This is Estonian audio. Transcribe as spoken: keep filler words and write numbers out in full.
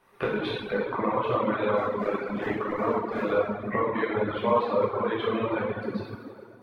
ta ütles, et kuna osa meie erakondadest on liikunud raudteele rongiühenduse vastu, poleks olnud läbitud.